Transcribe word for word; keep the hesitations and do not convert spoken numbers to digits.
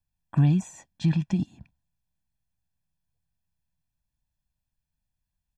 Grace Gildee.